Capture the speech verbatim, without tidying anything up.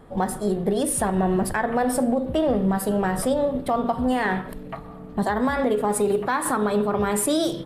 Mas Idris sama Mas Arman sebutin masing-masing contohnya. Mas Arman dari fasilitas sama informasi,